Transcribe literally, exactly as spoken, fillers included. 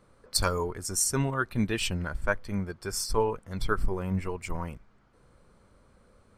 Toe is a similar condition affecting the distal interphalangeal joint.